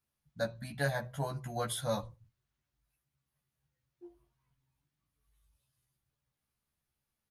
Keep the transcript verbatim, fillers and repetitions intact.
that Peter had thrown towards her.